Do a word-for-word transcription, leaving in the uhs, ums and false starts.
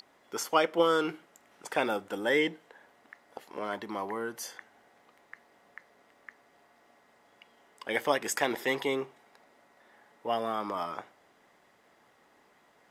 The swipe one is kind of delayed when I do my words. Like I feel like it's kind of thinking while I'm uh,